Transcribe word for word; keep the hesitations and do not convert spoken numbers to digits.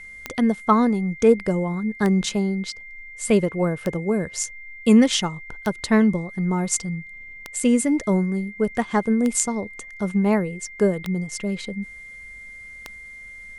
and the fawning did go on unchanged, save it were for the worse, in the shop of Turnbull and Marston, seasoned only with the heavenly salt of Mary's good ministration.